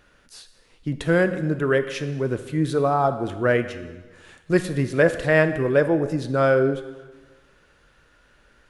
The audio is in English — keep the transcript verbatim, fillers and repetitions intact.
He turned in the direction where the fusillade was raging, lifted his left hand to a level with his nose,